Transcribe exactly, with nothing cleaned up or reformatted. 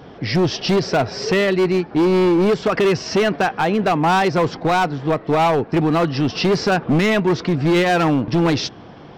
justiça célere, e isso acrescenta ainda mais aos quadros do atual Tribunal de Justiça membros que vieram de uma história